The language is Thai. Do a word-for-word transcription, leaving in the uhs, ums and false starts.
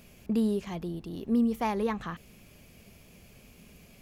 ดีค่ะดีๆมีมีแฟนหรือยังคะ